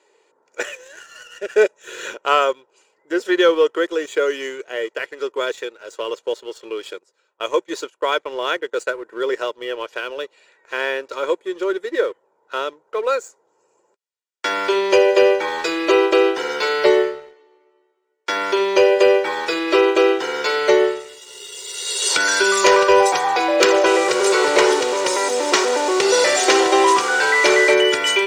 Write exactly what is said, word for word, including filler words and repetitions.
um, this video will quickly show you a technical question as well as possible solutions. I hope you subscribe and like, because that would really help me and my family. And I hope you enjoy the video. Um, God bless.